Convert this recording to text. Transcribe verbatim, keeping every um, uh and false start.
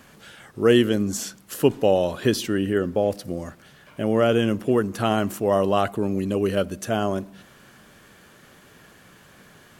Ravens football history here in Baltimore. And we're at an important time for our locker room. We know we have the talent.